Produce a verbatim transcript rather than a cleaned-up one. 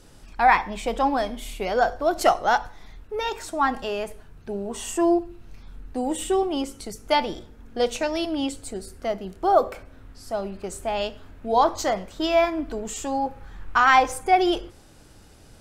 Alright， 你学中文学了多久了 ？Next one is 读书。读书 means to study. Literally means to study book. So you could say 我整天读书。I study